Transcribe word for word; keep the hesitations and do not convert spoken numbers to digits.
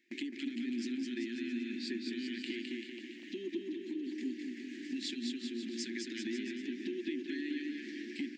L'équipe de la Benzone Zaliane, c'est celle qui todo o corpo, no seu secretário, por todo empenho que